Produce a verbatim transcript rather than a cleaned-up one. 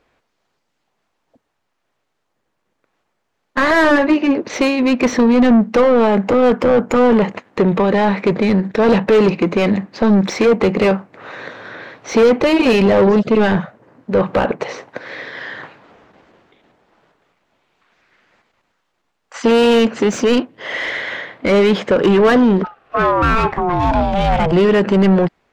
Ah, vi que, sí, vi que subieron toda, toda, toda, todas las temporadas que tienen, todas las pelis que tienen. Son siete, creo. Siete y la última, dos partes. Sí, sí, sí, he visto. Igual el libro tiene mucho.